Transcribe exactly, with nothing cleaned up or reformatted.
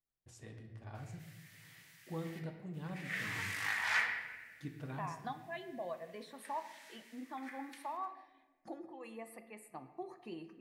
recebe em casa, quanto da cunhada também, que traz... Tá, não vai embora, deixa eu só... Então, vamos só concluir essa questão. Por quê?